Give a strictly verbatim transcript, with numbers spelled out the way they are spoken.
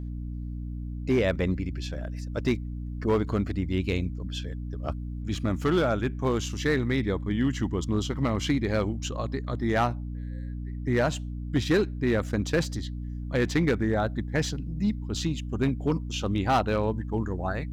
Det er vanvittigt besværligt, og det gjorde vi kun, fordi vi ikke anede, hvor besværligt det var. Hvis man følger lidt på sociale medier og på YouTube og sådan noget, så kan man jo se det her hus, og det, og det er det er specielt, det er fantastisk, og jeg tænker, det er det passer lige præcis på den grund, som I har deroppe i Coldwater, ikke?